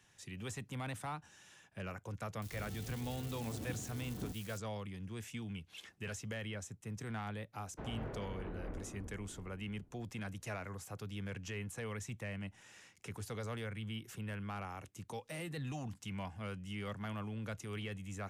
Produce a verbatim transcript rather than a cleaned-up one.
Sì, di due settimane fa, eh, l'ha raccontato anche Radio Tremondo, uno sversamento di gasolio in due fiumi della Siberia settentrionale ha spinto il presidente russo Vladimir Putin a dichiarare lo stato di emergenza e ora si teme che questo gasolio arrivi fin nel Mar Artico. Ed è l'ultimo eh, di ormai una lunga teoria di disastri